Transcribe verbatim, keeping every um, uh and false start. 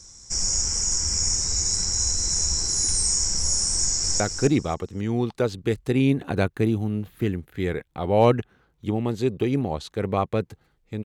اداکٲری باپتھ میوٗل تس بہترین اداکٲری ہُنٛد فلم فیئر ایوارڈ، یِمو منٛزٕ دوٚیِم آسکر باپتھ